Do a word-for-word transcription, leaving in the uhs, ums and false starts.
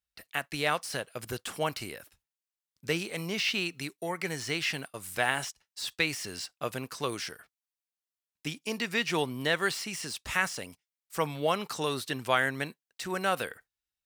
at the outset of the twentieth. They initiate the organization of vast spaces of enclosure. The individual never ceases passing from one closed environment to another,